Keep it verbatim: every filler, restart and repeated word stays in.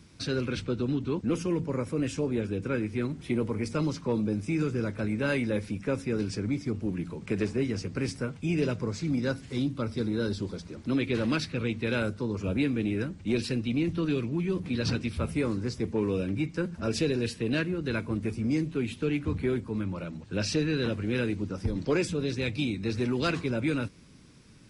del respeto mutuo, no solo por razones obvias de tradición, sino porque estamos convencidos de la calidad y la eficacia del servicio público que desde ella se presta y de la proximidad e imparcialidad de su gestión. No me queda más que reiterar a todos la bienvenida y el sentimiento de orgullo y la satisfacción de este pueblo de Anguita al ser el escenario del acontecimiento histórico que hoy conmemoramos, la sede de la primera Diputación. Por eso, desde aquí, desde el lugar que la vio nacer,